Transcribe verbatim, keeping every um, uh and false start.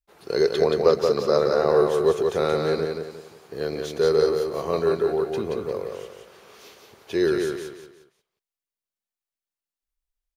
I got twenty bucks in about an hour's worth of time in it, and instead of a hundred or two hundred dollars. Cheers.